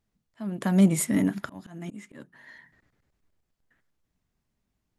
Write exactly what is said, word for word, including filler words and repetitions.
多分ダメですよね。なんかわかんないですけど。